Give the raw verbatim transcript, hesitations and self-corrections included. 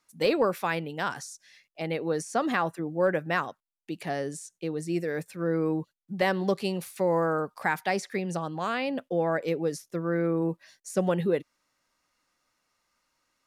they were finding us. And it was somehow through word of mouth, because it was either through them looking for craft ice creams online, or it was through someone who had